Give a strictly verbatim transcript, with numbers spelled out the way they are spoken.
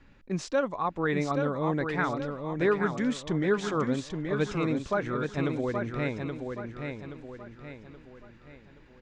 Instead of operating Instead on their own account, own they are account, reduced to mere servants to mere of attaining pleasure and avoiding pain. And avoiding pain.